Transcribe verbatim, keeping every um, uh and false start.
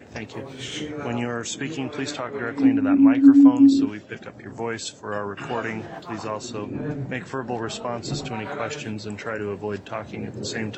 Thank you. When you're speaking, please talk directly into that microphone so we pick up your voice for our recording. Please also make verbal responses to any questions and try to avoid talking at the same time.